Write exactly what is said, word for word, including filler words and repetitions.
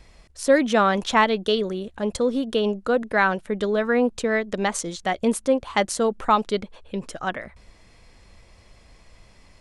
Sir John chatted gaily until he gained good ground for delivering to her the message that instinct had so prompted him to utter.